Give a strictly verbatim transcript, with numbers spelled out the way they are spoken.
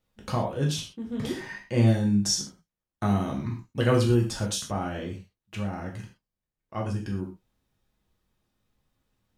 college. Mm-hmm. And um, like I was really touched by drag, obviously through